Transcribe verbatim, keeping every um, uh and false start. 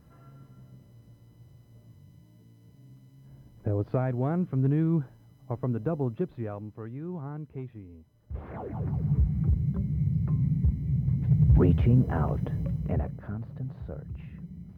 That was side one from the new, or from the double Gypsy album for you on K S H E. Reaching out in a constant search